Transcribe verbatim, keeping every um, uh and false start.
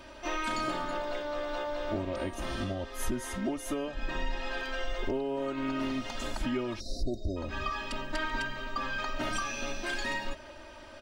oder Exorzismus und vier Schuppe.